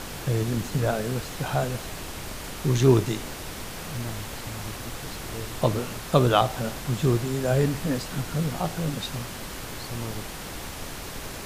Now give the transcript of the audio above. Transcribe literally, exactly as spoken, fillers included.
أي الامتناع واستحالة وجودي قبل قبل عقل وجودي إلهي يمكن يستحق العقل المشروع.